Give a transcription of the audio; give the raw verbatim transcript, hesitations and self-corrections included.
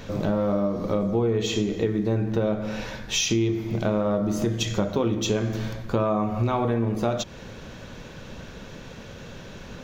boje și evident și bisericii catolice că n-au renunțat.